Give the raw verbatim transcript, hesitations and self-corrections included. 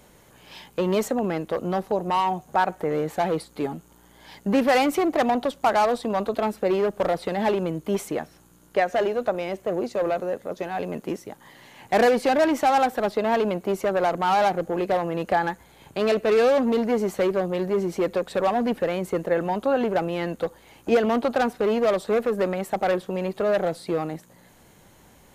En ese momento no formábamos parte de esa gestión. Diferencia entre montos pagados y montos transferidos por raciones alimenticias, que ha salido también en este juicio a hablar de raciones alimenticias. En revisión realizada a las raciones alimenticias de la Armada de la República Dominicana, en el periodo dos mil dieciséis a dos mil diecisiete observamos diferencia entre el monto del libramiento y el monto transferido a los jefes de mesa para el suministro de raciones.